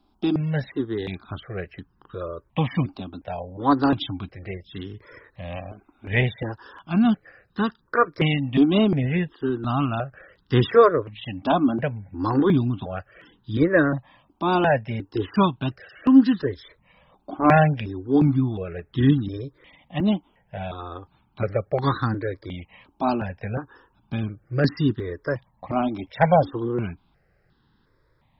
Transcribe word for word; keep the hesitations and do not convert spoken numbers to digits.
때문에 가서라지 그 도시 때보다 완전 침부되지 에 레샤 아나 딱갑데 뇌매 메리트 나라 대쇼로 진짜 만다 망고 용도와 얘는 빨라데 대쇼 백 숨지듯이 광기 원규월 뒤니 아니 어 다다 보가한데기 빨라데라 마시베다 광기 잡아서